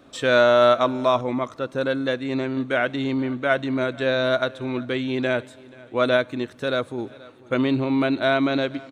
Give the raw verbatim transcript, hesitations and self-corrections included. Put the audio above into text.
شاء الله ما اقتتل الذين من بعدهم من بعد ما جاءتهم البينات ولكن اختلفوا فمنهم من آمن